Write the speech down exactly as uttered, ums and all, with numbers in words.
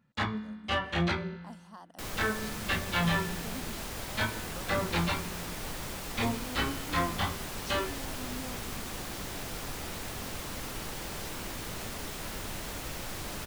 I had a